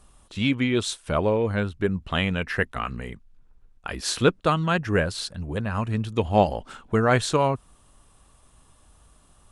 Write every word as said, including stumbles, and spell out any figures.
Devious fellow has been playing a trick on me. I slipped on my dress and went out into the hall, where I saw